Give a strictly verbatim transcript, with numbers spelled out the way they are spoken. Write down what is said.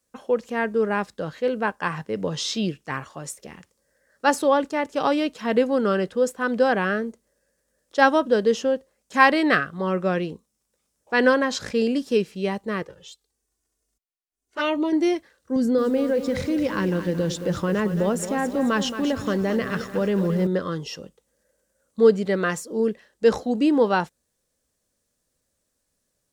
خورد کرد و رفت داخل و قهوه با شیر درخواست کرد. و سوال کرد که آیا کره و نان توست هم دارند؟ جواب داده شد کره نه، مارگارین. و نانش خیلی کیفیت نداشت. فرمانده روزنامه‌ای را که خیلی علاقه داشت بخواند باز کرد و مشغول خواندن اخبار مهم آن شد. مدیر مسئول به خوبی موفق